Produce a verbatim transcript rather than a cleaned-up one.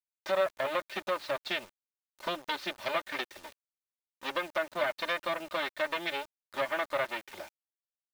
ଏଥର ଅଲକ୍ଷିତ ସଚିନ ଖୁବ୍ ବେଶୀ ଭଲ ଖେଳିଥିଲେ ଏବଂ ତାଙ୍କୁ ଆଚରେକରଙ୍କ ଏକାଡେମୀରେ ଗ୍ରହଣ କରାଯାଇଥିଲା।